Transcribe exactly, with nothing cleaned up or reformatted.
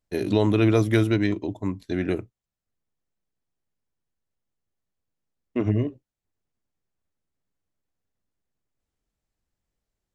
E, Londra biraz göz bebeği o konuda biliyorum. Hı hı.